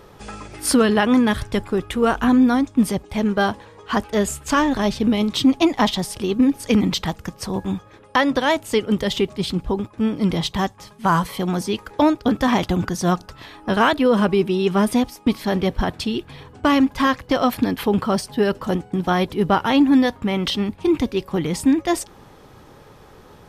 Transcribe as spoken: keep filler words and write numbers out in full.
Zur langen Nacht der Kultur am neunten September hat es zahlreiche Menschen in Ascherslebens Innenstadt gezogen. An dreizehn unterschiedlichen Punkten in der Stadt war für Musik und Unterhaltung gesorgt. Radio H B W war selbst mit von der Partie. Beim Tag der offenen Funkhaustür konnten weit über hundert Menschen hinter die Kulissen des